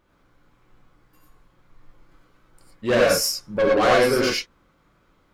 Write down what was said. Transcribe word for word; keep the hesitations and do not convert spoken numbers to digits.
Yes, but why is there... Sh